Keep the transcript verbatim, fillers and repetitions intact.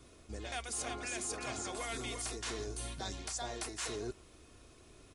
Me like to say blessed because the world needs it. That you style is ill.